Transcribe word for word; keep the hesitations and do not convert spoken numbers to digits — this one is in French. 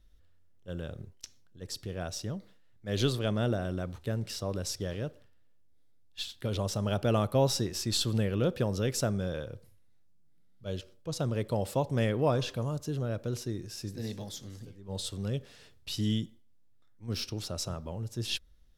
le, le, l'expiration. Mais juste vraiment la, la boucane qui sort de la cigarette, je, genre, ça me rappelle encore ces, ces souvenirs-là. Puis on dirait que ça me... Ben, je, pas ça me réconforte, mais ouais, je commence, tu sais, je me rappelle ces... ces c'est des bons souvenirs. C'est des bons souvenirs. Puis moi, je trouve que ça sent bon. Là, tu sais,